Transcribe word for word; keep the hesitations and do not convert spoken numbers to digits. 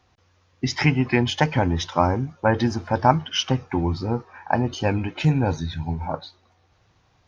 Ich kriege den Stecker nicht rein, weil diese verdammte Steckdose eine klemmende Kindersicherung hat.